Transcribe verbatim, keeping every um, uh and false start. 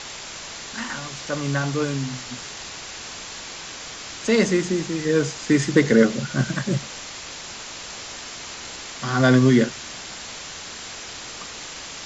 Ah, pues, caminando en... Sí, sí, sí, sí, es- sí, sí te creo. Ah, dale, muy bien.